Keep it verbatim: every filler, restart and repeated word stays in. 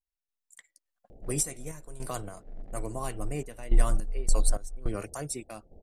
või isegi jääkuninganna, nagu maailma meediaväljaanded eesotsas New York Timesiga